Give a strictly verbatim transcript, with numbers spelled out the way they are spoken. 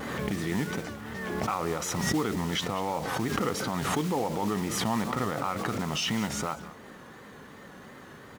Izvinite, ali ja sam uredno uništavao flipere, stoni fudbala, boga mi i sve one prve arkadne mašine sa